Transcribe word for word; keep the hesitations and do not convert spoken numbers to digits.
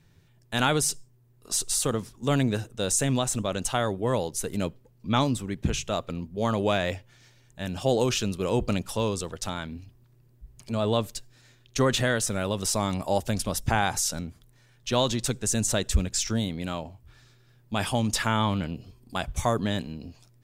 And I was s- sort of learning the, the same lesson about entire worlds, that, you know, mountains would be pushed up and worn away, and whole oceans would open and close over time. You know, I loved George Harrison. I love the song All Things Must Pass. And geology took this insight to an extreme. You know, my hometown and my apartment and